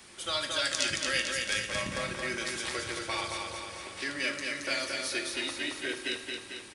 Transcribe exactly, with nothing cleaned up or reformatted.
It's not exactly the greatest thing, but I'll try to do this as quick as possible. Here we have two thousand six C three fifty.